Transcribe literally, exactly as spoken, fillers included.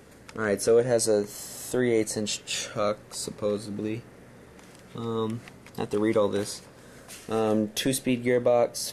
Alright, so it has a three eighths inch chuck, supposedly. Um, I have to read all this. Um, two-speed gearbox,